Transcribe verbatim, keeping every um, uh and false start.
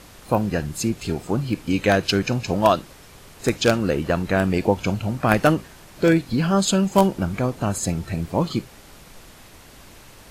放人質條款協議嘅最終草案。即將離任嘅美國總統拜登對以哈雙方能夠達成停火協